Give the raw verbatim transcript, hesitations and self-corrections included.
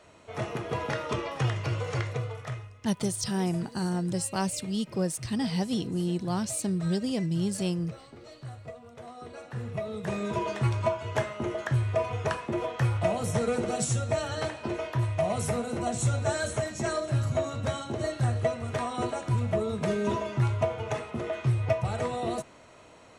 At this time, um, this last week was kind of heavy. We lost some really amazing